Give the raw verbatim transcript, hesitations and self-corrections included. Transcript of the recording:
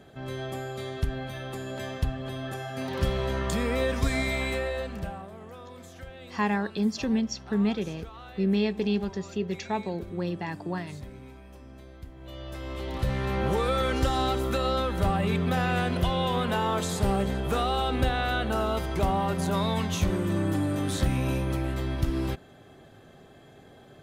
Had our instruments permitted it, we may have been able to see the trouble way back when. We're not the right man on our side, the man of God's own choosing.